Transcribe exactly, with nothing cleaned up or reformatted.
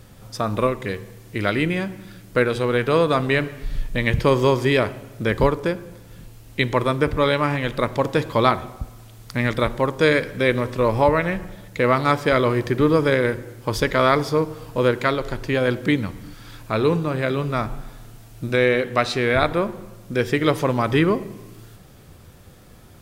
San Roque y La Línea, pero sobre todo también en estos dos días de corte, importantes problemas en el transporte escolar, en el transporte de nuestros jóvenes que van hacia los institutos de José Cadalso o del Carlos Castilla del Pino, alumnos y alumnas de bachillerato, de ciclos formativos,